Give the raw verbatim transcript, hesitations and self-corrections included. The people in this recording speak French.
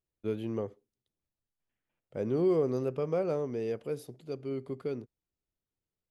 doigt d'une main. Bah, nous, on en a pas mal, hein, mais après, elles sont toutes un peu coconnes.